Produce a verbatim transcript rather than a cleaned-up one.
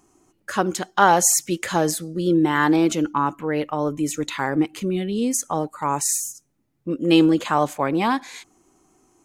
come to us because we manage and operate all of these retirement communities all across, namely California.